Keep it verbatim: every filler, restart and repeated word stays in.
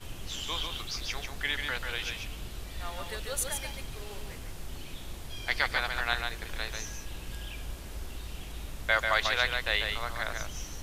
Você tinha um creeper atrás da gente. Não, eu tenho duas carnes de cru, velho. Aqui, ó, carne pra trás. É, pode tirar aqui daí, coloca essa.